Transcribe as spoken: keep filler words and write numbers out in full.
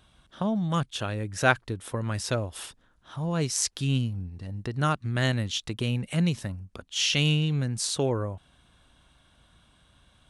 How much I exacted for myself, how I schemed and did not manage to gain anything but shame and sorrow.